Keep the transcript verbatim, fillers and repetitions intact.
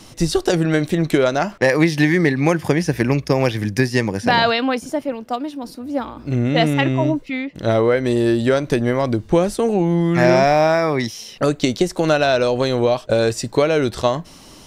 T'es sûr que t'as vu le même film que Anna? Bah oui, je l'ai vu, mais moi le premier ça fait longtemps. Moi j'ai vu le deuxième récemment. Bah ouais, moi aussi ça fait longtemps, mais je m'en souviens. Mmh. C'est la salle corrompue. Ah ouais, mais Yohan, t'as une mémoire de poisson rouge. Ah oui. Ok, qu'est-ce qu'on a là alors? Voyons voir. Euh, c'est quoi là le train?